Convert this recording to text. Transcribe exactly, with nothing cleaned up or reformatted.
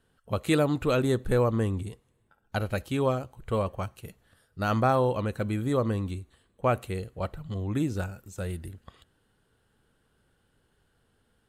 Kwa kila mtu aliyepewa mengi atatakiwa kutoa kwake, na ambao wamekabidhiwa mengi kwake watamuuliza zaidi.